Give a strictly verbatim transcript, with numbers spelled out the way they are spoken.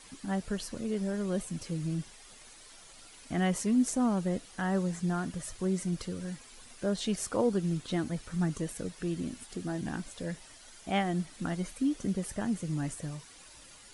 I persuaded her to listen to me, and I soon saw that I was not displeasing to her, though she scolded me gently for my disobedience to my master, and my deceit in disguising myself.